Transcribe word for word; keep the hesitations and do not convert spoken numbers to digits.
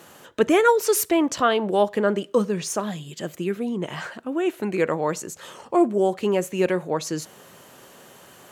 But then also spend time walking on the other side of the arena, away from the other horses, or walking as the other horses